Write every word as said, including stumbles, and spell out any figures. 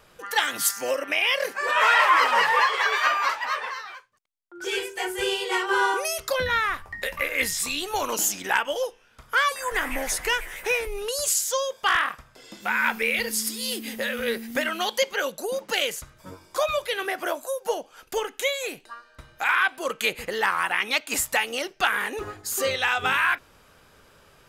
¿Transformer? ¡Chistasílabo! ¡Nicola! ¿Eh, eh, ¿Sí, monosílabo? ¡Hay una mosca en mi sopa! A ver, sí, eh, pero no te preocupes. ¿Cómo que no me preocupo? ¿Por qué? Ah, porque la araña que está en el pan se la va a